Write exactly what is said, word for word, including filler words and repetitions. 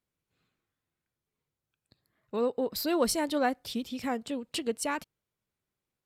我我所以我现在就来提提看，就这个家庭